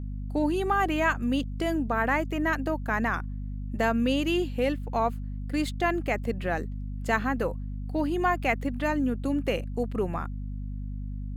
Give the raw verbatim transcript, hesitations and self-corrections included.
ᱠᱳᱦᱤᱢᱟ ᱨᱮᱭᱟᱜ ᱢᱤᱫᱴᱟᱝ ᱵᱟᱰᱟᱭ ᱛᱮᱱᱟᱜ ᱫᱚ ᱠᱟᱱᱟ ᱫᱟ Marie help of Christian cathedral, ᱡᱟᱦᱟᱸ ᱫᱚ ᱠᱳᱦᱤᱢᱟ ᱠᱮᱛᱷᱮᱰᱨᱟᱞ ᱧᱩᱛᱩᱢ ᱛᱮ ᱩᱯᱨᱩᱢᱟ ᱾